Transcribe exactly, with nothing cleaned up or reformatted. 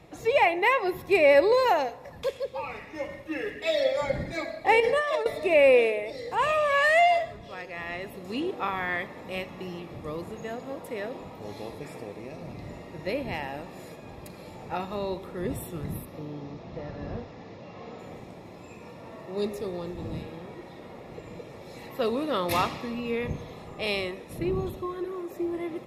She ain't never scared. Look. I ain't never scared. Hey, I ain't never scared. Ain't never scared. All right. Bye, guys. We are at the Roosevelt Hotel. Roosevelt Astoria. They have a whole Christmas theme set up. Winter Wonderland. So we're gonna walk through here and see what's going on. See what everything.